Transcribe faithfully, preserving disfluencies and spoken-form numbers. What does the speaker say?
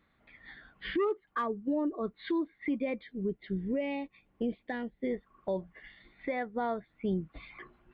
Fruits are one or two seeded with rare instances of several seeds.